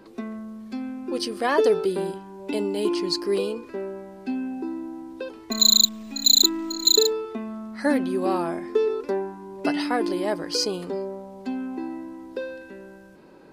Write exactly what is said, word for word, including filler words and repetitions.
Would you rather be in nature's green? Heard you are, but hardly ever seen.